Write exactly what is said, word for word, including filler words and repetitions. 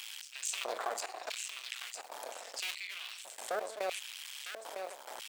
Four cards. So you kick it off. First move. First move.